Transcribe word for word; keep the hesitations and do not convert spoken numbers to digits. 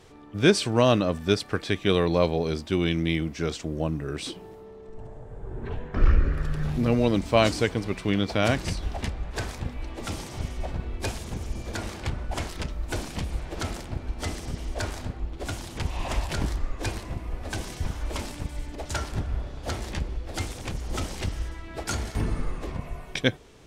This run of this particular level is doing me just wonders. No more than five seconds between attacks.